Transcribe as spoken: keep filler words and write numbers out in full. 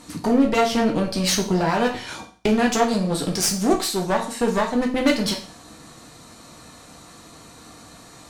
Gummibärchen und die Schokolade in der Jogginghose. Und das wuchs so Woche für Woche mit mir mit. Und ich